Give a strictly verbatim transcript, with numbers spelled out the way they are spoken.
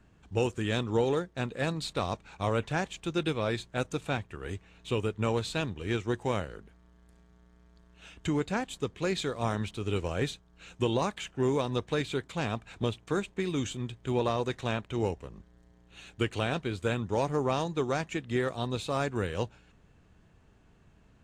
Both the end roller and end stop are attached to the device at the factory so that no assembly is required. To attach the placer arms to the device, the lock screw on the placer clamp must first be loosened to allow the clamp to open. The clamp is then brought around the ratchet gear on the side rail